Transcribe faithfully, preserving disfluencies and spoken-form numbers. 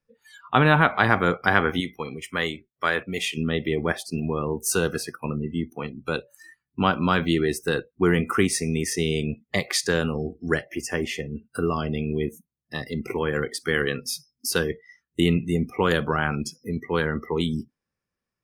I mean, I have, I have a, I have a viewpoint which may, by admission, may be a Western world service economy viewpoint, but my, my view is that we're increasingly seeing external reputation aligning with uh, employer experience. So the the employer brand, employer employee